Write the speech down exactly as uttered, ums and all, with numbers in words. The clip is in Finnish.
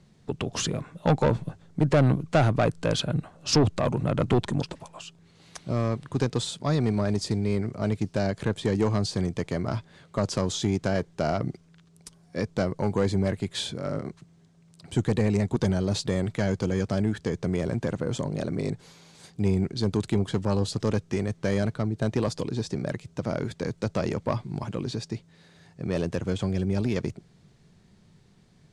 vaikutuksia. Onko, miten tähän väitteeseen suhtaudut näiden tutkimusten valossa? Kuten tuossa aiemmin mainitsin, niin ainakin tämä Krebs ja Johanssenin tekemä katsaus siitä, että, että onko esimerkiksi psykedeelien, kuten L S D:n käytöllä jotain yhteyttä mielenterveysongelmiin, niin sen tutkimuksen valossa todettiin, että ei ainakaan mitään tilastollisesti merkittävää yhteyttä tai jopa mahdollisesti mielenterveysongelmia lievittää.